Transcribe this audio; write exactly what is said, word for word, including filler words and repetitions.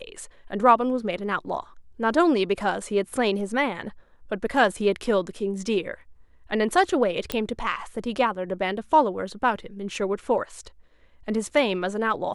days, and Robin was made an outlaw, not only because he had slain his man, but because he had killed the king's deer. And in such a way it came to pass that he gathered a band of followers about him in Sherwood Forest, and his fame as an outlaw